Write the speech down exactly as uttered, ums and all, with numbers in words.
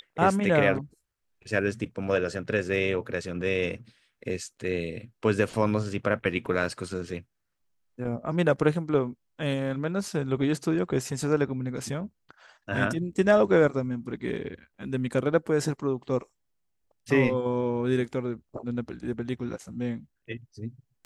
Ah, este, crear, mira. crear este tipo de modelación tres D o creación de, este, pues de fondos así para películas, cosas así. Ya. Ah, mira, por ejemplo, eh, al menos en lo que yo estudio, que es ciencias de la comunicación, eh, Ajá. tiene, tiene algo que ver también, porque de mi carrera puede ser productor Sí, o director de, de una pel- de películas también. sí, sí.